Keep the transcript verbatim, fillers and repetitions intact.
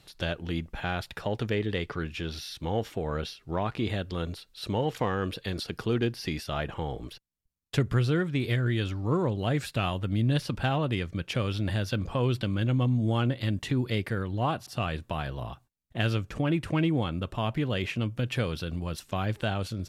that lead past cultivated acreages, small forests, rocky headlands, small farms, and secluded seaside homes. To preserve the area's rural lifestyle, the municipality of Metchosin has imposed a minimum one and two acre lot size bylaw. As of twenty twenty-one, the population of Metchosin was five thousand